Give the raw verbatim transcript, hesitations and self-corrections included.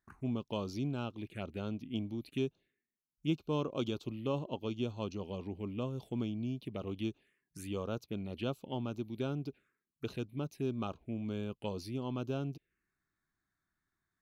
مرحوم قاضی نقل کردند این بود که یک بار آیت الله آقای حاج آقا روح الله خمینی که برای زیارت به نجف آمده بودند به خدمت مرحوم قاضی آمدند